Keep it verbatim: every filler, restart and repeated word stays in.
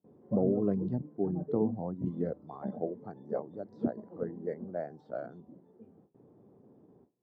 冇另一半都可以約埋好朋友一齊去影靚相